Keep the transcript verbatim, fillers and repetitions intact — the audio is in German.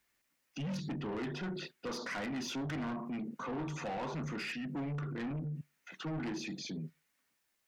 Dies bedeutet, dass keine sogenannten Code-Phasenverschiebungen zulässig sind.